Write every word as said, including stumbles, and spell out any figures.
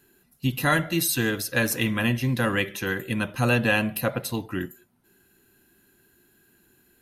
He currently serves as a managing director in the Paladin Capital Group.